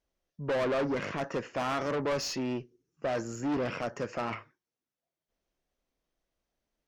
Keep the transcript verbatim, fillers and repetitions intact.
بالای خط فقر باشی و زیر خط فهم.